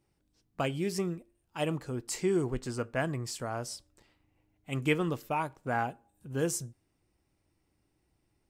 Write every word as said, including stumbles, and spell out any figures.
By using item code two, which is a bending stress, and given the fact that this